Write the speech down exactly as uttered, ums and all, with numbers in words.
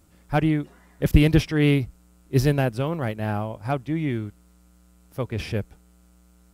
How do you, if the industry is in that zone right now, how do you focus ship